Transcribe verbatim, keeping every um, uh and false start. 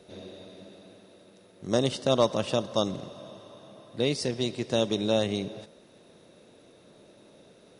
من اشترط شرطا ليس في كتاب الله